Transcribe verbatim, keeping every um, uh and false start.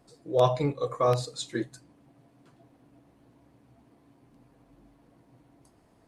walking across a street.